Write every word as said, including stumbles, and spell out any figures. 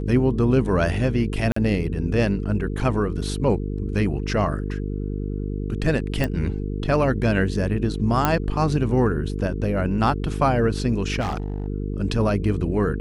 They will deliver a heavy cannonade, and then, under cover of the smoke, they will charge. Lieutenant Kenton, tell our gunners that it is my positive orders that they are not to fire a single shot until I give the word.